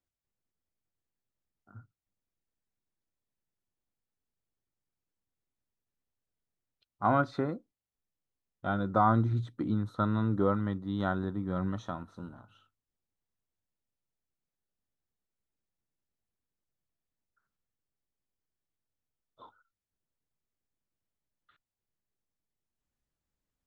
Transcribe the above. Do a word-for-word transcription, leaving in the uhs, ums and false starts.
Ama şey, yani daha önce hiçbir insanın görmediği yerleri görme şansın var.